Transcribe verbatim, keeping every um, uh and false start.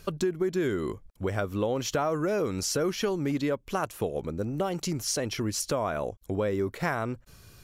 What did we do? We have launched our own social media platform in the nineteenth century style, where you can